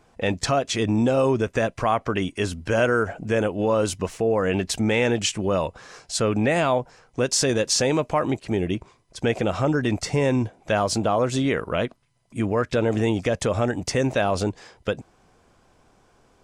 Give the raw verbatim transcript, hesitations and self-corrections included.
and touch and know that that property is better than it was before and it's managed well. So now, let's say that same apartment community, it's making one hundred ten thousand dollars a year, right? You worked on everything, you got to one hundred ten thousand dollars, but